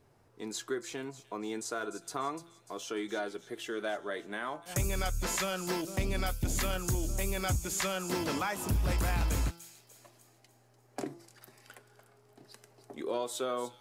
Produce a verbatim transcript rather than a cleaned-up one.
inscription on the inside of the tongue. I'll show you guys a picture of that right now. Hanging out the sunroof, hanging out the sunroof, hanging out the sunroof, the license plate valid. You also